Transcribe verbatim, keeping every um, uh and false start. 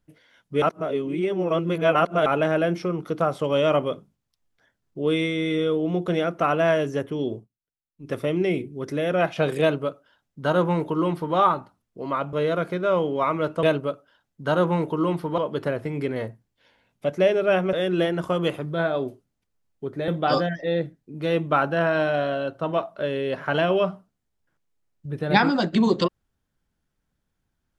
بيقطع يقوم، وبعدين بيجي يقطع عليها لانشون قطع صغيرة بقى، و... وممكن يقطع عليها زيتون. انت فاهمني؟ وتلاقيه رايح شغال بقى، ضربهم كلهم في بعض ومعبيرة كده وعاملة طبق بقى، ضربهم كلهم في بعض ب تلاتين جنيه. فتلاقيني رايح مثلا ايه، لان اخويا بيحبها قوي. وتلاقيه اه بعدها ايه، جايب بعدها طبق إيه حلاوة ب يا عم تلاتين. ما تجيبه